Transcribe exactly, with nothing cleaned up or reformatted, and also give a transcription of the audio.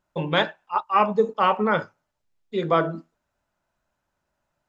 तो मैं आ, आप देखो, आप ना एक बात